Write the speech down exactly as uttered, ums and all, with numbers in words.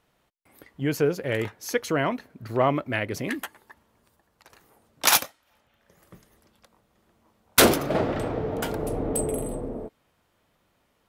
Uses a six round drum magazine.